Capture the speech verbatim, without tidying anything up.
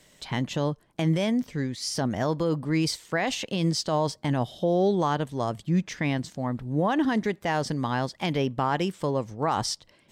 potential, and then through some elbow grease, fresh installs, and a whole lot of love, you transformed one hundred thousand miles and a body full of rust